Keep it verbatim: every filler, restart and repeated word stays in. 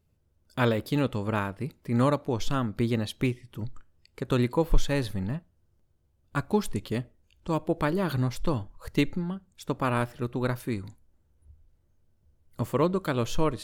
Αλλά εκείνο το βράδυ, την ώρα που ο Σαμ πήγαινε σπίτι του και το λυκόφως έσβηνε, ακούστηκε το από παλιά γνωστό χτύπημα στο παράθυρο του γραφείου. Ο Φρόντο καλωσόρισε